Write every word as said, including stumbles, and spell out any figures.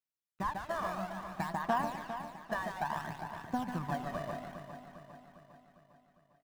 That's right. That's right. That's right. That's right.